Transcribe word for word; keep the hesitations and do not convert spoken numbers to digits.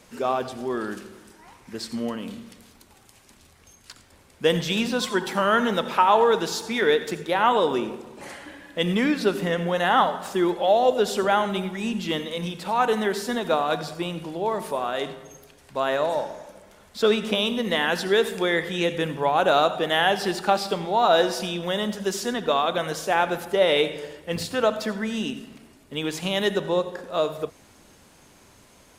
God's word this morning. Then Jesus returned in the power of the Spirit to Galilee, and news of him went out through all the surrounding region, and he taught in their synagogues, being glorified by all. So he came to Nazareth, where he had been brought up, and as his custom was, he went into the synagogue on the Sabbath day and stood up to read. And he was handed the book of the